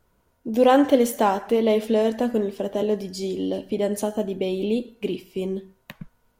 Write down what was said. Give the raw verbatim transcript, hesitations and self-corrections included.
Durante l'estate lei flirta con il fratello di Jill, fidanzata di Bailey, Griffin.